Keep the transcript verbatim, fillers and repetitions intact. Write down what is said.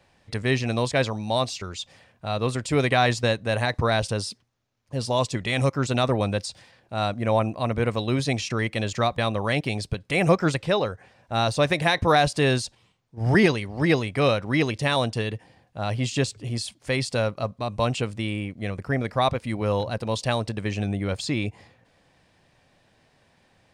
division, and those guys are monsters. Uh, those are two of the guys that that Haqparast has has lost to. Dan Hooker's another one that's uh, you know on on a bit of a losing streak and has dropped down the rankings, but Dan Hooker's a killer. Uh, so I think Haqparast is really, really good, really talented. Uh, he's just he's faced a, a, a bunch of the you know the cream of the crop, if you will, at the most talented division in the U F C.